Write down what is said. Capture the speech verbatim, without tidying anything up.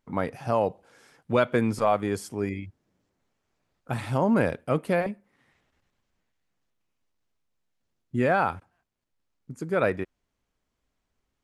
might help. Weapons, obviously. A helmet. Okay. Yeah, it's a good idea.